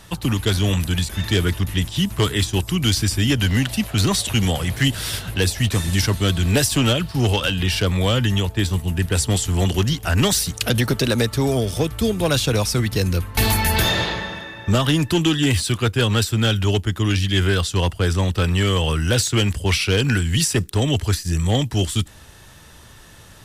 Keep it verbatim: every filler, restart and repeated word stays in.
L'occasion de discuter avec toute l'équipe et surtout de s'essayer à de multiples instruments. Et puis la suite du championnat de national pour les Chamois. Les Niortais sont en déplacement ce vendredi à Nancy. Du côté de la météo, on retourne dans la chaleur ce week-end. Marine Tondelier, secrétaire nationale d'Europe Écologie Les Verts, sera présente à Niort la semaine prochaine, le huit septembre précisément, pour ce